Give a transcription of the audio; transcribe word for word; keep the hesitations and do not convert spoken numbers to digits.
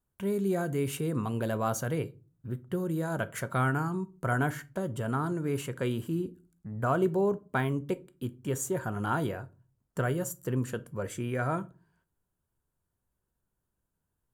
ऑस्ट्रेलियादेशे मङ्गलवासरे विक्टोरियारक्षकाणां प्रणष्टजनान्वेषकैः डालिबोर् पैण्टिक् इत्यस्य हननाय त्रयस्त्रिंशत् वर्षीयः